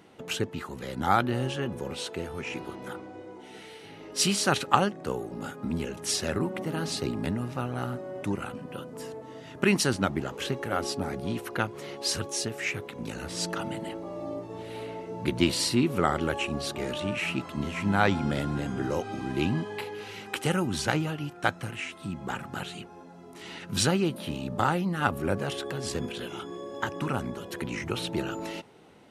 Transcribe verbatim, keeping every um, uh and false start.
přepichové nádheře dvorského života. Císař Altoum měl dceru, která se jmenovala Turandot. Princezna byla překrásná dívka, srdce však měla z kamene. Kdysi vládla čínské říši kněžna jménem Lou Ling, kterou zajali tatarští barbaři. V zajetí bájná vladařka zemřela a Turandot, když dospěla,